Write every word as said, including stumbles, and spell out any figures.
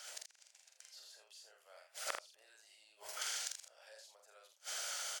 Se você observar as beiras de rio, o resto de materiais